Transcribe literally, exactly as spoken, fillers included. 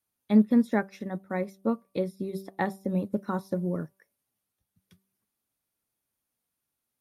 In construction, a price book is used to estimate the cost of work.